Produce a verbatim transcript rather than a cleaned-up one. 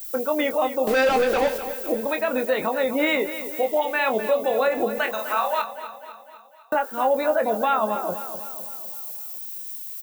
มันก็มีความสุขเลยเราแต่ว่าผมก็ไม่กล้าปฏิเสธเขาไงพี่เพราะพ่อแม่ผมก็บอกว่าให้ผมแต่งกับเขาอะรักเขาพี่เขาแต่งผมบ้าอะ